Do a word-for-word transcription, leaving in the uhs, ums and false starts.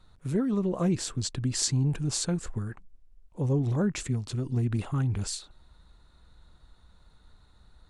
Very little ice was to be seen to the southward, although large fields of it lay behind us.